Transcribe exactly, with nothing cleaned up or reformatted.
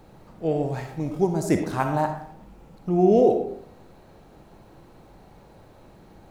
โอ้ยมึงพูดมาสิบครั้งแล้วรู้